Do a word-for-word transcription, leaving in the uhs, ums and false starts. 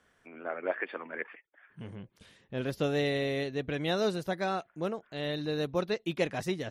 la verdad es que se lo merece. Uh-huh. El resto de, de premiados destaca, bueno, el de deporte, Iker Casillas.